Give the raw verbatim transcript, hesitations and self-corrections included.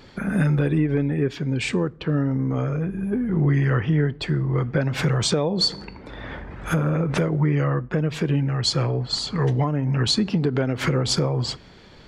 and that even if in the short term uh, we are here to uh, benefit ourselves, uh, that we are benefiting ourselves or wanting or seeking to benefit ourselves